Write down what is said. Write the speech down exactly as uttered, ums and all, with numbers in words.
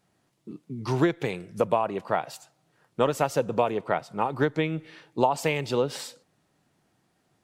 gripping the body of Christ. Notice I said the body of Christ, not gripping Los Angeles,